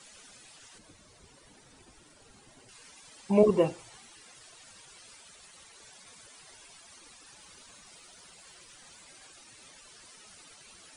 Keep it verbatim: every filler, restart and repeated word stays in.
Muda.